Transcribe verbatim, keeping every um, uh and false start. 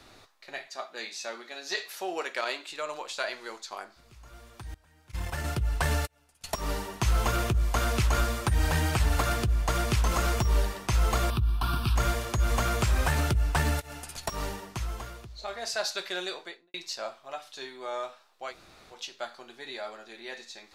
connect up these. So we're going to zip forward again because you don't want to watch that in real time. So I guess that's looking a little bit neater. I'll have to uh, wait, watch it back on the video when I do the editing.